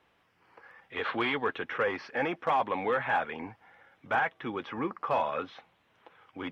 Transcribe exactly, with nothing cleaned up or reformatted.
If we were to trace any problem we're having back to its root cause, we